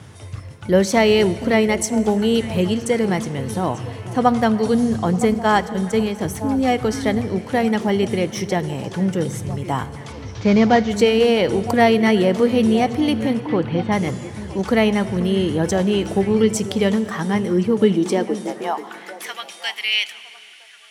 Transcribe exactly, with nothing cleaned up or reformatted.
러시아의 우크라이나 침공이 백일째를 맞으면서 서방 당국은 언젠가 전쟁에서 승리할 것이라는 우크라이나 관리들의 주장에 동조했습니다. 제네바 주재의 우크라이나 예브헤니아 필리펜코 대사는 우크라이나군이 여전히 고국을 지키려는 강한 의욕을 유지하고 있다며 서방 국가들의